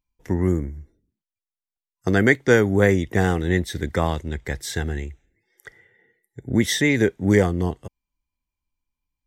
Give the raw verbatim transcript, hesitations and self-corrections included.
broom. And they make their way down and into the Garden of Gethsemane. We see that we are not